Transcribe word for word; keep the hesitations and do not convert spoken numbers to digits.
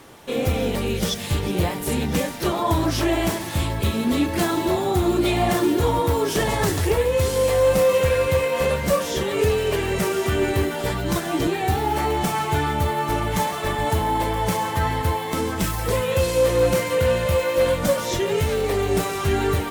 Веришь, я тебе тоже и никому не нужен. Крик души моей, крик души